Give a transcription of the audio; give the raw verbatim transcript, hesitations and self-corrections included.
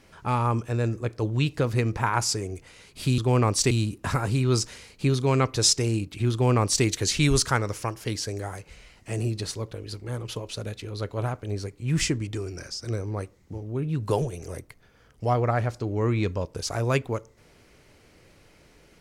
Um, and then like the week of him passing, he's going on stage. Uh, he was he was going up to stage. He was going on stage because he was kind of the front facing guy. And he just looked at me. He's like, man, I'm so upset at you. I was like, what happened? He's like, you should be doing this. And I'm like, well, where are you going? Like, why would I have to worry about this? I like what